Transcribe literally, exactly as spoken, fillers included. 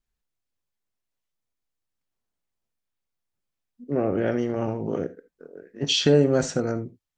ما يعني ما هو الشاي مثلا.